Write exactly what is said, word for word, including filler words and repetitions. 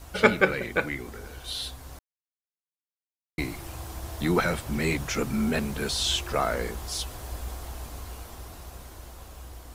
Keyblade wielders. You have made tremendous strides.